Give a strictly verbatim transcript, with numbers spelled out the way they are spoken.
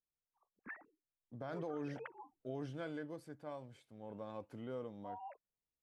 Ben de orij- orijinal Lego seti almıştım oradan, hatırlıyorum bak.